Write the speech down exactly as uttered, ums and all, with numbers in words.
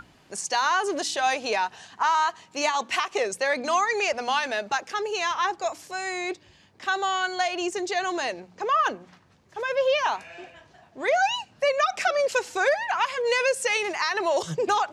The stars of the show here are the alpacas. They're ignoring me at the moment, but come here, I've got food. Come on, ladies and gentlemen. Come on, come over here. Really? They're not coming for food? I have never seen an animal not